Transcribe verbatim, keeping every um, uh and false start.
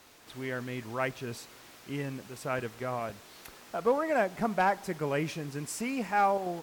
we are made righteous in the sight of God. Uh, but we're going to come back to Galatians and see how